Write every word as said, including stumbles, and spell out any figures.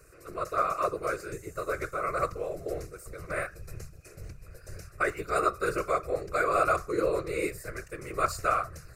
またアドバイスいただけたらなとは思うんですけどね。はい、いかがだったでしょうか。今回はラフ用に攻めてみました。